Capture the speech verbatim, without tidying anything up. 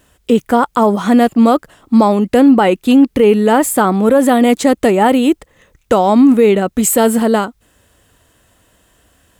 एका आव्हानात्मक mountain biking ट्रेलला सामोरं जाण्याच्या तयारीत टॉम वेडापिसा झाला.